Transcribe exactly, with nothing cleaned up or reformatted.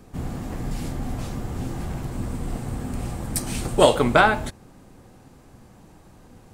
Welcome back.